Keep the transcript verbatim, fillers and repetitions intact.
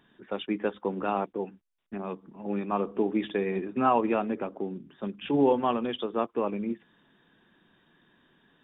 sa Švicarskom gatom. On je malo to više znao, ja nekako sam čuo malo nešto za to, ali nisam